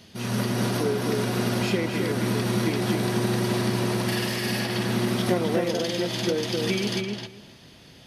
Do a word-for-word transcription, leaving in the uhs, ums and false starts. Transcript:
the shape here being just kind of laying against the D D.